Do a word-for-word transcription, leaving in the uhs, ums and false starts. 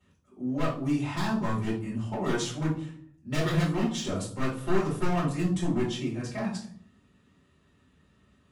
what we have of it in Horace would never have reached us but for the forms into which he has cast it.